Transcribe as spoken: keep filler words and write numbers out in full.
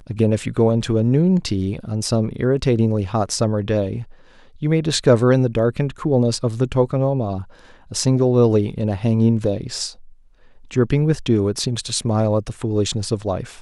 Again, if you go into a noon tea on some irritatingly hot summer day, you may discover in the darkened coolness of the tokonoma a single lily in a hanging vase. Dripping with dew, it seems to smile at the foolishness of life.